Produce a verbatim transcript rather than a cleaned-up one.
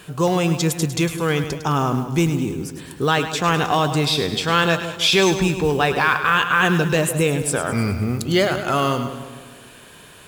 going just to different um, venues, like trying to audition, trying to show people like I, I, I'm the best dancer. Mm-hmm. Yeah. Um,